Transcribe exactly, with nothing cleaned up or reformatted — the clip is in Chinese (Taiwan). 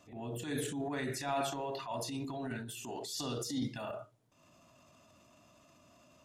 我最初为加州淘金工人所设计的。